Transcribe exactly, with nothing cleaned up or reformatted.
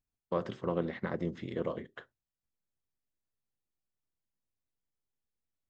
وقت الفراغ اللي احنا قاعدين فيه، ايه رأيك؟